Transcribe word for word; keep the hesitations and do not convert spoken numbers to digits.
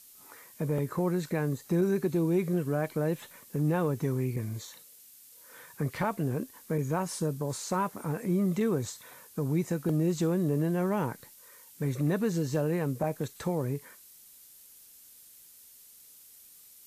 Bij Cordes gans duidelijke doewigens raak leeft de nauwe doewigens. Een kabinet bij thus de bosaf aan een duwis de witha gunizoen in Iraq. Bij nebbezazeli en bakkers Tory